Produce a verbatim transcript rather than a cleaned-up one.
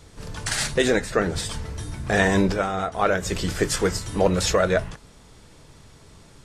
He's an extremist, and uh, I don't think he fits with modern Australia.